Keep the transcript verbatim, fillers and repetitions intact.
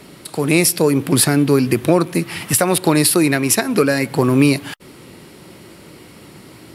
con esto impulsando el deporte, estamos con esto dinamizando la economía.